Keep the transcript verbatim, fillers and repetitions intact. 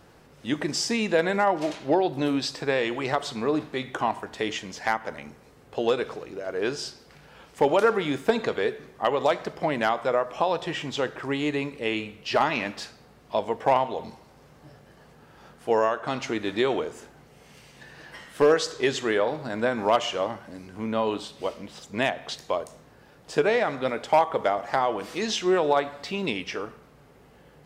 You can see that in our world news today, we have some really big confrontations happening, politically, that is. For whatever you think of it, I would like to point out that our politicians are creating a giant of a problem for our country to deal with. First Israel, and then Russia, and who knows what's next. But today I'm going to talk about how an Israelite teenager